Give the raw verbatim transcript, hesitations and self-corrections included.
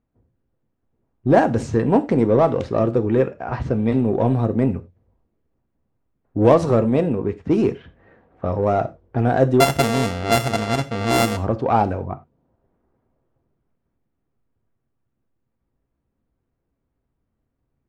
لا بس ممكن يبقى بعده، اصل اردا جولير احسن منه وامهر منه واصغر منه بكتير. فهو انا ادي واحد منه، واحد انا عارف ان هو مهاراته اعلى و...